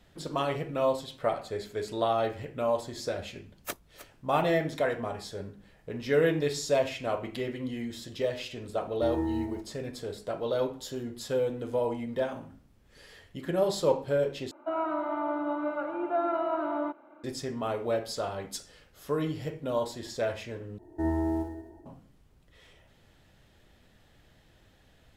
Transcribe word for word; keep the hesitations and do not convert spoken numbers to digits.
To my hypnosis practice for this live hypnosis session. My name's Gary Madison, and during this session I'll be giving you suggestions that will help you with tinnitus, that will help to turn the volume down. You can also purchase visiting my website, free hypnosis sessions.